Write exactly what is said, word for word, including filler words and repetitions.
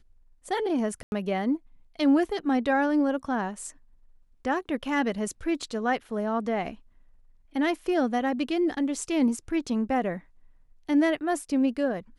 Sunday has come again, and with it my darling little class. Doctor Cabot has preached delightfully all day, and I feel that I begin to understand his preaching better, and that it must do me good.